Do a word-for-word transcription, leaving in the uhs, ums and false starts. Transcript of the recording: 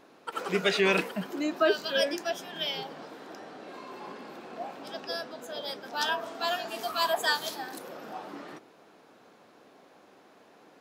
Di pa sure. Di pa sure. Di pa sure eh. Hirap na buksan ito. Parang, parang hindi ito para sa akin ah.